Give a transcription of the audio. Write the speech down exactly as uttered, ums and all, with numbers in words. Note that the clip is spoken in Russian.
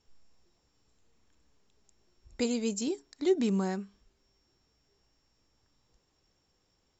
переведи любимая